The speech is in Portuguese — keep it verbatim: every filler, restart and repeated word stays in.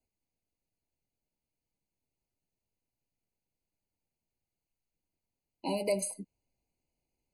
É, deve ser.